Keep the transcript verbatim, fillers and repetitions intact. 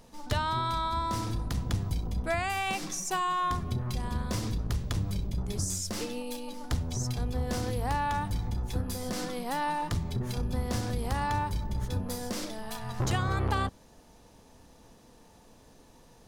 Don't break song down. This feels familiar, familiar, familiar, familiar. John Baptist.